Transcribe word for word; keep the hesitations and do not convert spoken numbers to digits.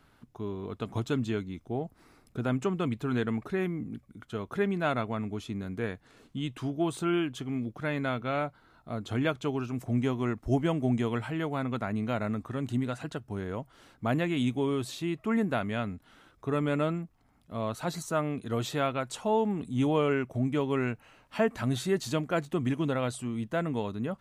그 어떤 거점 지역이 있고 그다음에 좀 더 밑으로 내려오면 크렘 저 크레미나라고 하는 곳이 있는데 이 두 곳을 지금 우크라이나가 전략적으로 좀 공격을 보병 공격을 하려고 하는 것 아닌가라는 그런 기미가 살짝 보여요. 만약에 이곳이 뚫린다면 그러면은 어, 사실상 러시아가 처음 이월 공격을 할 당시의 지점까지도 밀고 내려갈 수 있다는 거거든요.